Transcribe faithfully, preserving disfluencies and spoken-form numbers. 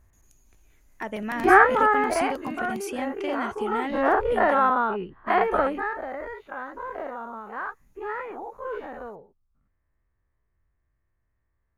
Además, es reconocido conferenciante nacional internacional.